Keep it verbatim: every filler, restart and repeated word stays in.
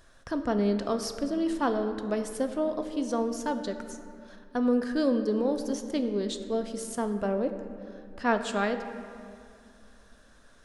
accompanied or speedily followed by several of his own subjects, among whom the most distinguished were his son Berwick, Cartwright,